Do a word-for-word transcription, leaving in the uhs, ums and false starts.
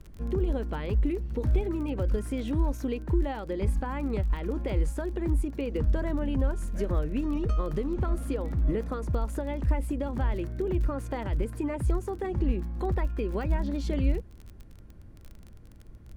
Tous les repas inclus pour terminer votre séjour sous les couleurs de l'Espagne à l'hôtel Sol Principe de Torremolinos durant huit nuits en demi-pension. Le transport Sorel-Tracy-Dorval et tous les transferts à destination sont inclus. Contactez Voyage Richelieu